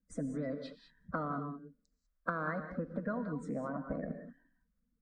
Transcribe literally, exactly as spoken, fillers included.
and Rich, um, I put the Golden Seal out there.